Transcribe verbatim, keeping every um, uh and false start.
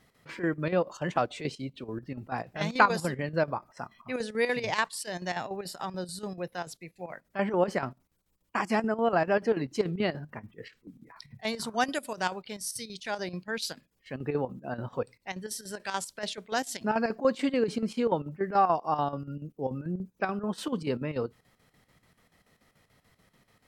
是没有很少缺席主日敬拜，但 And 是 he 大部 was 分时间在网上。 he 啊 was rarely 嗯 absent and always on the Zoom with us before. 但是我想，大家能够来到这里见面，感觉是不一样的。 And it's wonderful that we can see each other in person. 神给我们的恩惠。 And this is a God's special blessing. 那在过去这个星期，我们知道，嗯，我们当中素姐妹有